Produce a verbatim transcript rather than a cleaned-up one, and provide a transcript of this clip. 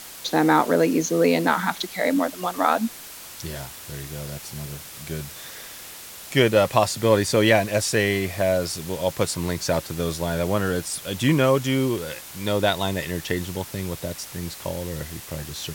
them out really easily and not have to carry more than one rod. Yeah, there you go. That's another good good uh, possibility. So yeah, and S A has, well, I'll put some links out to those lines. I wonder, it's, uh, do you know, do you know that line, that interchangeable thing, what that thing's called, or you probably just